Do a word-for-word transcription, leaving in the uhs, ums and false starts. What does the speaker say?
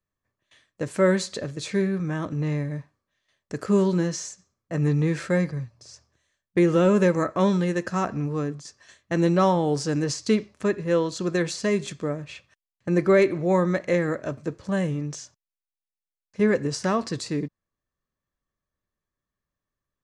the first of the true mountain air, the coolness and the new fragrance. Below there were only the cottonwoods and the knolls and the steep foothills with their sagebrush and the great warm air of the plains. Here at this altitude,